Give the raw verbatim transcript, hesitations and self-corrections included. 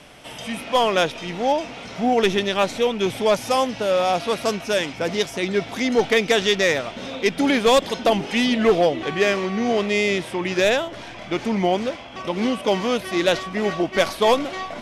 Suspend l'âge pivot pour les générations de soixante à soixante-cinq, c'est-à-dire c'est une prime aux quinquagénaires. Et tous les autres, tant pis, ils l'auront. Eh bien, nous, on est solidaires de tout le monde. Donc nous, ce qu'on veut, c'est l'âge pivot pour personne.